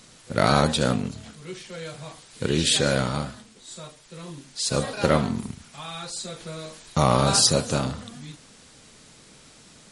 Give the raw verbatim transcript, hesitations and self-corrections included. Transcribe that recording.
Rajam Rishaya Satram Asata